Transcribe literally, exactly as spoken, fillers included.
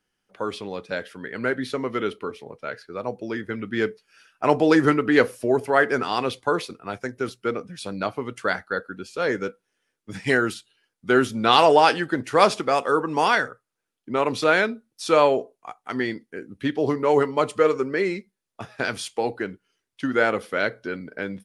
personal attacks for me. And maybe some of it is personal attacks because I don't believe him to be a, I don't believe him to be a forthright and honest person. And I think there's been, a, there's enough of a track record to say that there's, there's not a lot you can trust about Urban Meyer. You know what I'm saying? So, I mean, people who know him much better than me have spoken to that effect and, and